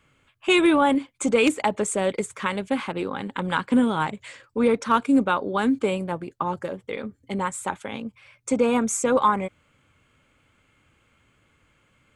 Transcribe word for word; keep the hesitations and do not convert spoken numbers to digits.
Hey everyone, today's episode is kind of a heavy one, I'm not going to lie. We are talking about one thing that we all go through, and that's suffering. Today I'm so honored